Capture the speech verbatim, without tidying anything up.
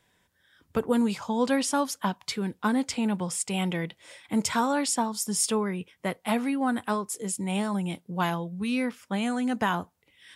But when we hold ourselves up to an unattainable standard and tell ourselves the story that everyone else is nailing it while we're flailing about,